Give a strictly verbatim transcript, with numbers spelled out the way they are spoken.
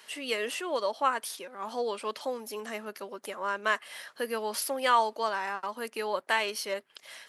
去延续我的话题，然后我说痛经，他也会给我点外卖，会给我送药过来啊，会给我带一些